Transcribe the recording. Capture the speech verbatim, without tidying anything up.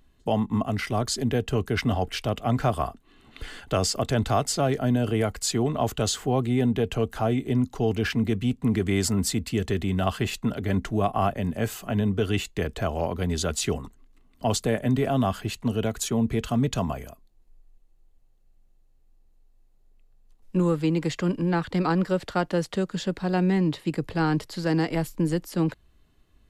Bombenanschlags in der türkischen Hauptstadt Ankara. Das Attentat sei eine Reaktion auf das Vorgehen der Türkei in kurdischen Gebieten gewesen, zitierte die Nachrichtenagentur A N F einen Bericht der Terrororganisation. Aus der N D R-Nachrichtenredaktion Petra Mittermeier. Nur wenige Stunden nach dem Angriff trat das türkische Parlament wie geplant zu seiner ersten Sitzung.